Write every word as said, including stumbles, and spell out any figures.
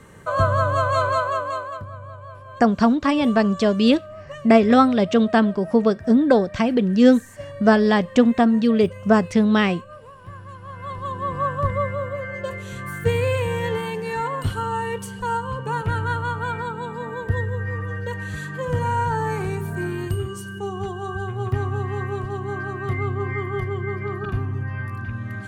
Tổng thống Thái Anh Văn cho biết, Đài Loan là trung tâm của khu vực Ấn Độ-Thái Bình Dương và là trung tâm du lịch và thương mại.